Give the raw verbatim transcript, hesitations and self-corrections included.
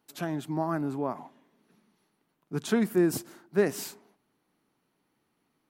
It's changed mine as well. The truth is this.